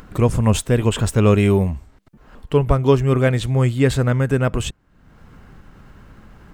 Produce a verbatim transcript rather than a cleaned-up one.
Μικρόφωνο Στέργος Καστελορίου. Τον Παγκόσμιο Οργανισμό Υγείας αναμένεται να προσεγγίσει